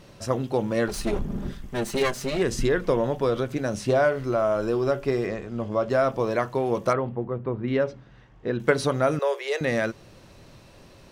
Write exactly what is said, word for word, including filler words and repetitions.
a un comercio. Me decía, sí, es cierto, vamos a poder refinanciar la deuda que nos vaya a poder acogotar un poco estos días. El personal no viene al